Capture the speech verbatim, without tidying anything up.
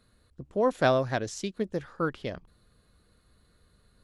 The poor fellow had a secret that hurt him.